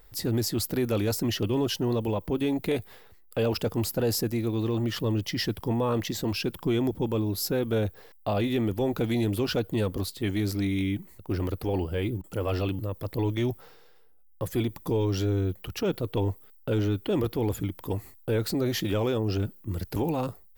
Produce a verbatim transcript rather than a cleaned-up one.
Sme si ju striedali, ja som išiel do nočnej, ona bola po denke a ja už v takom strese tých rozmýšľam, že či všetko mám, či som všetko jemu pobalil sebe a ideme vonka, vyniem zo šatne a proste viezli akože mŕtvolu, hej, prevážali na patológiu. A Filipko, že to čo je táto? A že to je mŕtvola, Filipko. A jak som tak ešte ďalej, a on že mŕtvola?